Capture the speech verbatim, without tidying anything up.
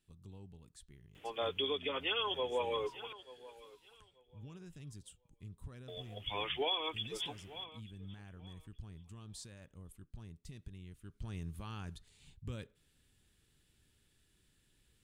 a global experience. On a deux autres gardiens, on va voir. Euh, One of the things that's incredibly on fera un choix, hein, and this doesn't even matter, man, if you're playing drum set or if you're playing timpani, if you're playing vibes, but